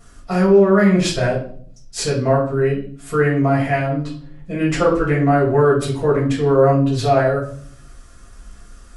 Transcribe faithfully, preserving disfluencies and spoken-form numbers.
"I will arrange that," said Marguerite, freeing my hand and interpreting my words according to her own desire.